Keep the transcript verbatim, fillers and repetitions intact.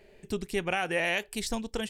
tudo quebrado. É a questão do transporte